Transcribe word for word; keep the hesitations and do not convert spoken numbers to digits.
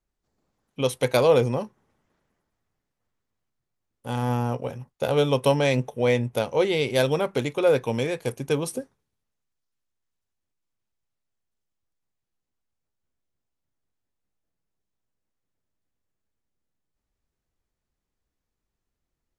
Los pecadores, ¿no? Ah, bueno, tal vez lo tome en cuenta. Oye, ¿y alguna película de comedia que a ti te guste?